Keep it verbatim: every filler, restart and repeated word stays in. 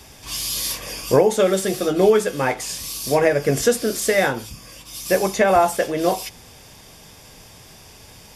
We're also listening for the noise it makes. We want to have a consistent sound. That will tell us that we're not